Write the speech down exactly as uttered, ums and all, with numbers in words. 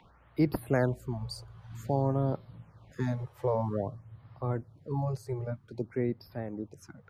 Its landforms, fauna and flora are all similar to the Great Sandy Desert.